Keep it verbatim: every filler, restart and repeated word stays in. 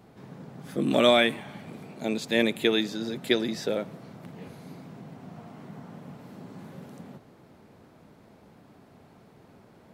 From what I understand, Achilles is Achilles, so...